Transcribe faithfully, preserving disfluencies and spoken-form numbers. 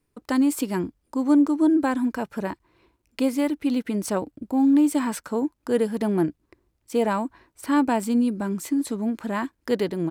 सप्ताहनि सिगां, गुबुन गुबुन बारहुंखाफोरा गेजेर फिलीपिन्सआव गंनै जाहाजखौ गोदोहोदोंमोन, जेराव सा बाजिनि बांसिन सुबुंफोरा गोदोदोंमोन।